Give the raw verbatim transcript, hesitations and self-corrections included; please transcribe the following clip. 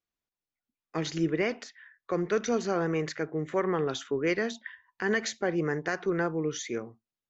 Els llibrets, com tots els elements que conformen les fogueres, han experimentat una evolució.